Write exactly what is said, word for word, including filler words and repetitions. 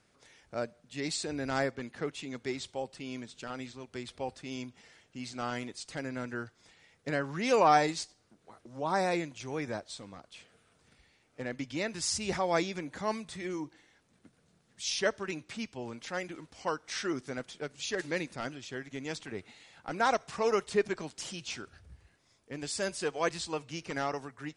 Uh, Jason and I have been coaching a baseball team. It's Johnny's little baseball team. He's nine. It's ten and under. And I realized why I enjoy that so much. And I began to see how I even come to shepherding people and trying to impart truth. And I've, I've shared many times. I shared it again yesterday. I'm not a prototypical teacher in the sense of, oh, I just love geeking out over Greek